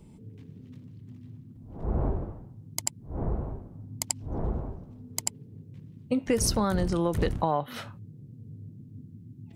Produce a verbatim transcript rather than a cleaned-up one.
I think this one is a little bit off.